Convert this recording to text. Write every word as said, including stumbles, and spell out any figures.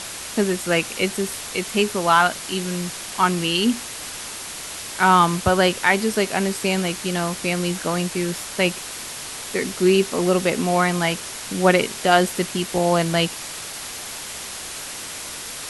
because it's like it's just it takes a lot even on me. Um, but like I just like understand like you know families going through like their grief a little bit more and like what it does to people and like